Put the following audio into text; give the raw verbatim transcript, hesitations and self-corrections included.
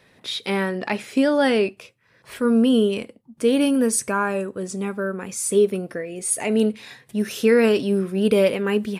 And I feel like, for me, dating this guy was never my saving grace. I mean, you hear it, you read it, it might be